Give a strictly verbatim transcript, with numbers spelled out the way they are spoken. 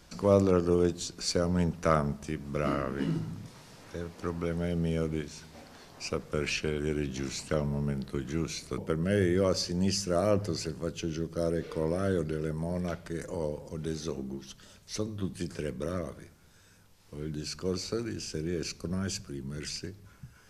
Squadra dove siamo in tanti bravi, e il problema è mio di saper scegliere giusto al momento giusto. Per me, io a sinistra alto, se faccio giocare Colai o delle Monache o, o De Zogus, sono tutti e tre bravi. Poi il discorso è di se riescono a esprimersi.